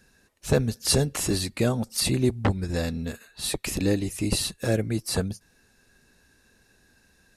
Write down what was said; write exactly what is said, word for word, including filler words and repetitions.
Tamettant tezga tettili n umdan seg tlalit-is armi d tamettant.